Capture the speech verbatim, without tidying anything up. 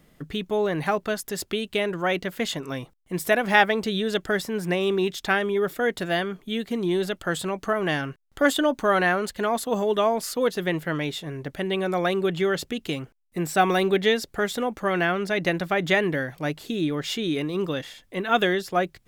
people and help us to speak and write efficiently. Instead of having to use a person's name each time you refer to them, you can use a personal pronoun. Personal pronouns can also hold all sorts of information, depending on the language you are speaking. In some languages, personal pronouns identify gender, like he or she in English. In others, like